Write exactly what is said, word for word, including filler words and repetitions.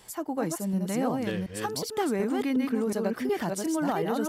사고가 있었는데요. 네. 삼십 대 외국인 근로자가 크게 다친 걸로 알려졌습니다.